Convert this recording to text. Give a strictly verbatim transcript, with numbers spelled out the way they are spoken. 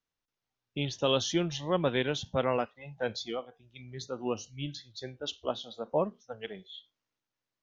Instal·lacions ramaderes per a la cria intensiva que tinguin més de dues mil cinc-centes places de porcs d'engreix.